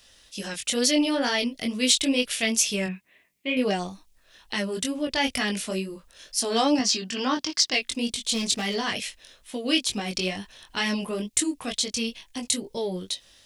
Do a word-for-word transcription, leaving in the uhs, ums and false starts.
You have chosen your line and wish to make friends here. Very well. I will do what I can for you, so long as you do not expect me to change my life, for which, my dear, I am grown too crotchety and too old.